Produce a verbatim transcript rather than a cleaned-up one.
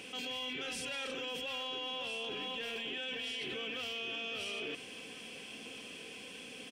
تمام سر و بار گریه می کنم